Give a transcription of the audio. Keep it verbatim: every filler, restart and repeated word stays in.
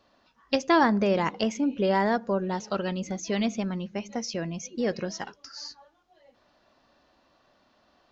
Esta bandera es empleada por las organizaciones en manifestaciones y otros actos.